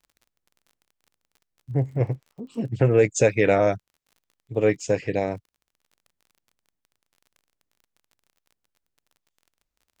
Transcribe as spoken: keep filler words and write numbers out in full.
Re exagerada, re exagerada.